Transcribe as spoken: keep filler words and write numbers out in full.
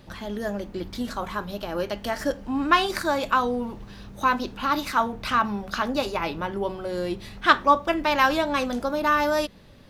แค่เรื่องเล็กๆที่เขาทำให้แกเว้ยแต่แกคือไม่เคยเอาความผิดพลาดที่เขาทำครั้งใหญ่ๆมารวมเลยหักลบกันไปแล้วยังไงมันก็ไม่ได้เว้ย